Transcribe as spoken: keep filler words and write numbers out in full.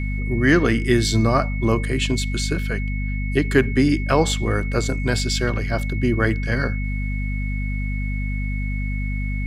really is not location specific. It could be elsewhere. It doesn't necessarily have to be right there.